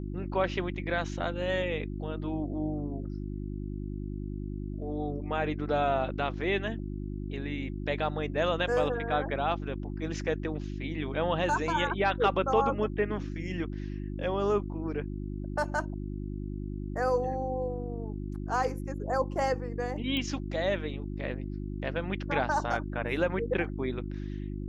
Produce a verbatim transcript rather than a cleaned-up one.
Um que eu achei muito engraçado é quando o, o marido da, da V, né? Ele pega a mãe dela, né? Pra ela ficar grávida, porque eles querem ter um filho. É uma resenha e acaba todo mundo tendo um filho. É uma loucura. É o... Ah, esqueci. É o Kevin, né? Isso, o Kevin, o Kevin. O Kevin é muito engraçado, cara. Ele é muito tranquilo.